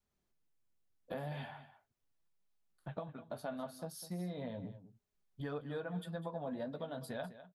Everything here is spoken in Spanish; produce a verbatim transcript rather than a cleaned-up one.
Eh, es compl- o sea, no sé si... Yo, yo duré mucho tiempo como lidiando con la ansiedad